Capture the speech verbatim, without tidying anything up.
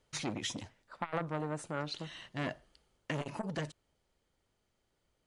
Višnje. Hvala, bolje vas našla. E, rekao da